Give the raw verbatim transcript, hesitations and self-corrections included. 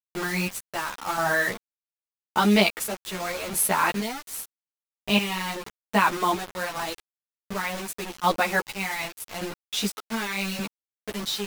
memories that are a mix of joy and sadness. And that moment where, like, Riley's being held by her parents and she's crying, but then she